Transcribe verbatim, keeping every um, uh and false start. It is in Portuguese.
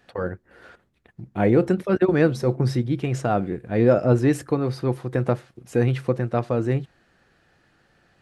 torno. Aí eu tento fazer o mesmo, se eu conseguir, quem sabe. Aí, a- às vezes, quando eu, se eu for tentar, se a gente for tentar fazer,